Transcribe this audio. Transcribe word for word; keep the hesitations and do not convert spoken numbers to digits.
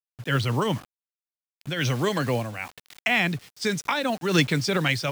there's a rumor. There's a rumor going around. And since I don't really consider myself